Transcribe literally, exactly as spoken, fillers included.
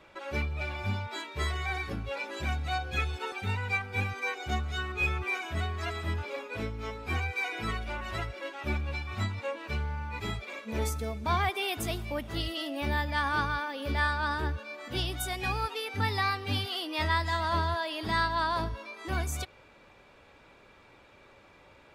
Nuestro body say poti la la la, it's a novi palami la la la.